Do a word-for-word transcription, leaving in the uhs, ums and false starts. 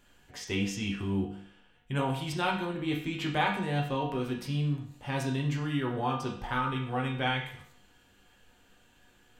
Stacy, who, you know, he's not going to be a feature back in the N F L, but if a team has an injury or wants a pounding running back,